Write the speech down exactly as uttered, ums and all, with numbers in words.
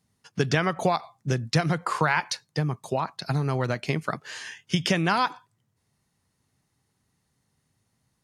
The Democrat, the Democrat, Democrat, I don't know where that came from. He cannot